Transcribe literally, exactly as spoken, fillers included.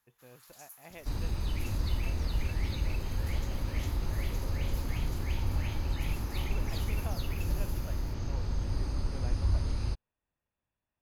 So, so I, I had